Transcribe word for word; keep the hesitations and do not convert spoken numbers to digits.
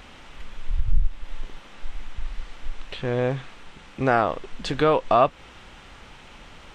Okay. Now, to go up,